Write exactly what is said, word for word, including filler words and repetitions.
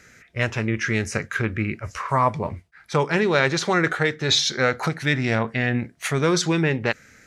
anti-nutrients that could be a problem. So anyway, I just wanted to create this uh, quick video. And for those women that